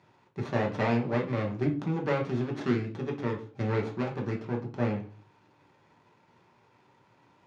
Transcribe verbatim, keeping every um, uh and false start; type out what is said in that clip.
They saw a giant white man leap from the branches of a tree to the turf and race rapidly toward the plane.